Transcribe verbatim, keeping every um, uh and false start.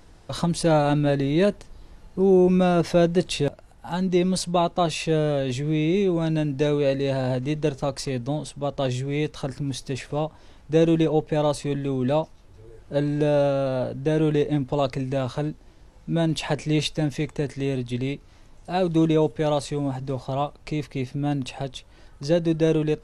خمسة عمليات وما فادتش. عندي من سبعطاش جويي وانا نداوي عليها هادي، درت اكسيدون سبعطاش جويي، دخلت المستشفى، داروا لي اوبيراسيون الاولى، داروا لي امبلاك لداخل، ما نجحتليش، تنفيكتات لي رجلي، عاودوا لي اوبيراسيون واحده اخرى كيف كيف ما نجحتش، زادوا داروا لي